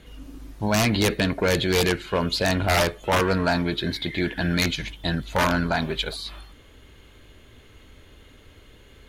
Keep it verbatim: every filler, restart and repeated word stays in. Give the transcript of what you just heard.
Wang Yeping graduated from Shanghai Foreign Language Institute and majored in foreign languages.